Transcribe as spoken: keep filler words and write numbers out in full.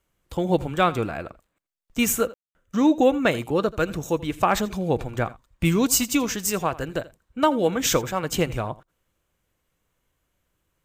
通货膨胀就来了。第四，如果美国的本土货币发生通货膨胀，比如其救市计划等等，那我们手上的欠条